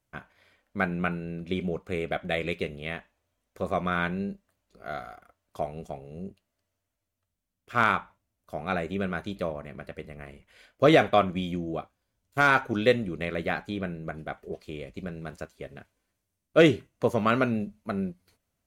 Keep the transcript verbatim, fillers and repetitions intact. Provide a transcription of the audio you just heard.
อ่ะมันมันรีโมทเพลย์แบบไดเรกอย่างเงี้ยเพอร์ฟอร์แมนซ์อ่าของของภาพของอะไรที่มันมาที่จอเนี่ยมันจะเป็นยังไงเพราะอย่างตอน วี ยู อ่ะถ้าคุณเล่นอยู่ในระยะที่มันมันแบบโอเคที่มันมันเสถียรน่ะเอ้ยเพอร์ฟอร์แมนซ์มันมัน